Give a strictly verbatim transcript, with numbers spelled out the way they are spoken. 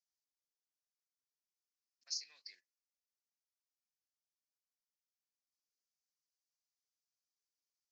Es inútil.